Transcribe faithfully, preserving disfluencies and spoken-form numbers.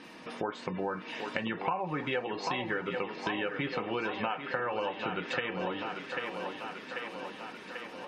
supports the board, and you'll probably be able to see here that the, the piece of wood is not parallel to the table.